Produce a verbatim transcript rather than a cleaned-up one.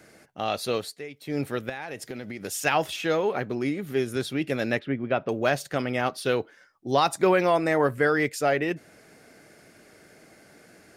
Uh, so stay tuned for that. It's going to be the South show, I believe, is this week. And then next week we got the West coming out. So lots going on there. We're very excited.